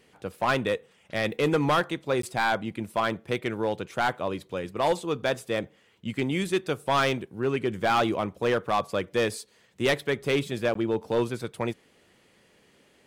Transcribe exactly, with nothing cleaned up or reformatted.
to find it. And in the Marketplace tab, you can find pick and roll to track all these plays. But also with Betstamp, you can use it to find really good value on player props like this. The expectation is that we will close this at twenty.